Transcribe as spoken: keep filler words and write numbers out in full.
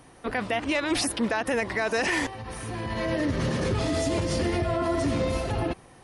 Naprawdę, ja bym wszystkim dała tę nagrodę.